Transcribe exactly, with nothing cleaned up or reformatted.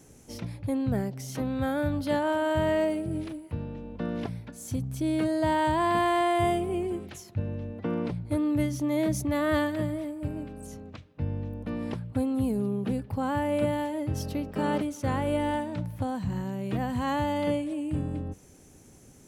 and maximum joy. City lights and business nights, when you require streetcar desire for higher heights.